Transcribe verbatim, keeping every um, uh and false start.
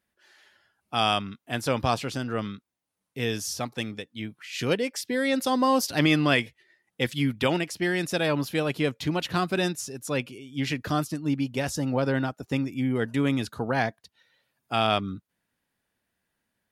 Um, and so imposter syndrome is something that you should experience almost. I mean, like, if you don't experience it, I almost feel like you have too much confidence. It's like you should constantly be guessing whether or not the thing that you are doing is correct. Um,